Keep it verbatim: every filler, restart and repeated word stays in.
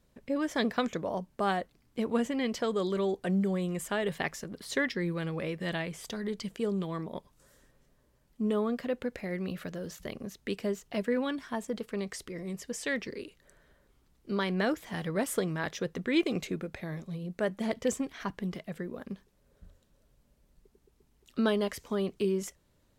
It was uncomfortable, but it wasn't until the little annoying side effects of the surgery went away that I started to feel normal. No one could have prepared me for those things because everyone has a different experience with surgery. My mouth had a wrestling match with the breathing tube apparently, but that doesn't happen to everyone. My next point is